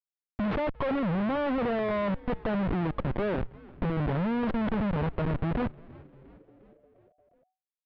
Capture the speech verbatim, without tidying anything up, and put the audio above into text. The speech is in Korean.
이 사건을 무마하려 했다는 의혹하고 명예훼손죄를 받았다는 의혹